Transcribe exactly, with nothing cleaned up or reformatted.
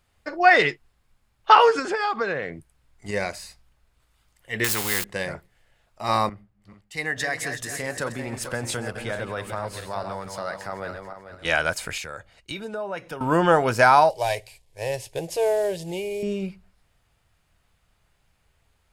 Like, wait, how is this happening? Yes, it is a weird thing. Yeah. Um, Tanner Jack says DeSanto beating Spencer in the P I A A finals was wild. No one saw that coming. Yeah, that's for sure. Even though like the rumor was out, like, eh, Spencer's knee.